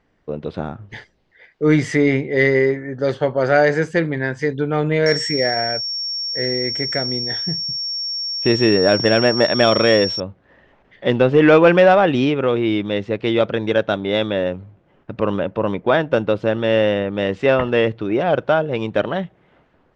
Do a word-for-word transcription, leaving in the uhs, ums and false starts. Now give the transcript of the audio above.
Entonces, ah, Uy, sí, eh, los papás a veces terminan siendo una universidad eh, que camina. sí, sí, al final me, me- me ahorré eso. Entonces luego él me daba libros y me decía que yo aprendiera también me- por, me- por mi cuenta. Entonces él me, me decía dónde estudiar, tal, en internet.